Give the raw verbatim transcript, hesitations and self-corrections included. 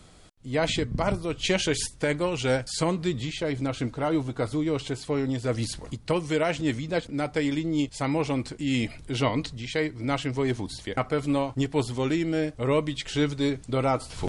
Ja się bardzo cieszę z tego, że sądy dzisiaj w naszym kraju wykazują jeszcze swoją niezawisłość. I to wyraźnie widać na tej linii samorząd i rząd dzisiaj w naszym województwie. Na pewno nie pozwolimy robić krzywdy doradztwu.